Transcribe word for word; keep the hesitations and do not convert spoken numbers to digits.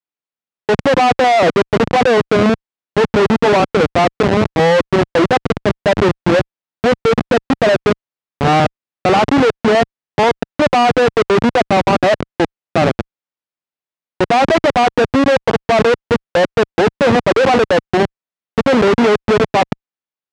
उसके बाद जो पुलिस वाले होते हैं वो चोरी को वहाँ से हटाते हैं और जो महिला पुलिस होती है वो चोरी की अच्छी तरह से तलाशी लेती है और उसके बाद जो चोरी का सामान है उसको उतारने के बाद जब भी वो पुलिस वाले कुछ बैग से खोलते हैं बड़े वाले बैग को, जो लेडी होती है